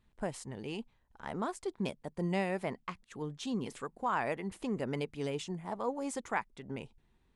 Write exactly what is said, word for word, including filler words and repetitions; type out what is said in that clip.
Personally, I must admit that the nerve and actual genius required in finger manipulation have always attracted me.